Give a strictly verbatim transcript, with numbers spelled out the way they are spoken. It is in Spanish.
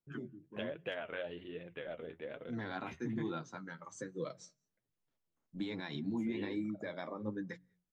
Te, te agarré ahí, eh, te agarré, te agarré. Me agarraste en dudas, o sea, me agarraste en dudas. Bien ahí, muy bien Sí, ahí, te agarrándome en descuento.